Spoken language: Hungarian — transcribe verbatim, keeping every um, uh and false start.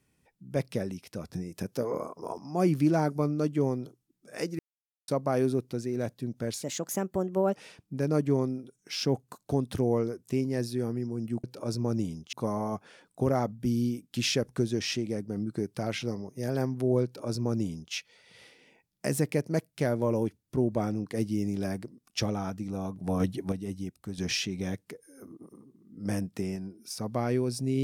be kell iktatni. Tehát a, a mai világban nagyon egyrészt szabályozott az életünk persze. Sok szempontból. De nagyon sok kontroll tényező, ami mondjuk az ma nincs. A korábbi kisebb közösségekben működő társadalom jelen volt, az ma nincs. Ezeket meg kell valahogy próbálnunk egyénileg, családilag, vagy, vagy egyéb közösségek mentén szabályozni.